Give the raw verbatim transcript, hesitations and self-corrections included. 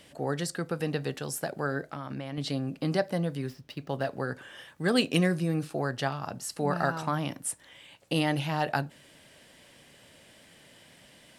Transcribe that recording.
Gorgeous group of individuals that were um, managing in-depth interviews with people that were really interviewing for jobs for wow. our clients, and had a